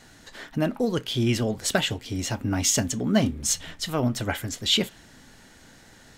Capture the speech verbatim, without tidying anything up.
And then all the keys, all the special keys, have nice sensible names. So if I want to reference the shift